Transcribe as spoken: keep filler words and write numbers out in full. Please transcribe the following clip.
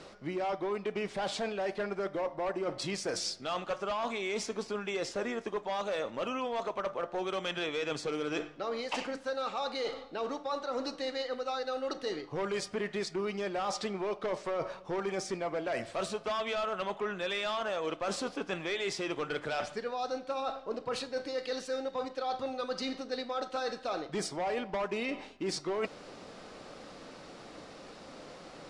We are going to be fashioned like unto the body of Jesus. நாம் கர்த்தராகிய இயேசு கிறிஸ்துவினுடைய சரீரத்துக்கு ஒப்பாக மறுரூபமாக்கப்பட போகிறோம் என்று வேதம் சொல்கிறது. ನಾವು ಯೇಸು ಕ್ರಿಸ್ತನ ಹಾಗೆ ನಾವು ರೂಪಾಂತರ ಹೊಂದುತ್ತೇವೆ ಎಂಬುದಾಗಿ ನಾವು ನೋಡುತ್ತೇವೆ. Holy Spirit is doing a lasting work of uh, holiness in our life. ಪರಿಶುದ್ಧ ಆವಿಯಾನವರು ನಮக்குள் நிலையான ஒரு பரிசுத்தத்தின் வேலையை செய்து கொண்டிருக்கிறார். ಸ್ಥಿರವಾದಂತ ಒಂದು ಪರಿಶುದ್ಧತೆಯ ಕೆಲಸವನ್ನು ಪವಿತ್ರ ಆತ್ಮನು ನಮ್ಮ ಜೀವಿತದಲ್ಲಿ ಮಾಡುತ್ತಾ ಇರುತ್ತಾನೆ. This vile body is going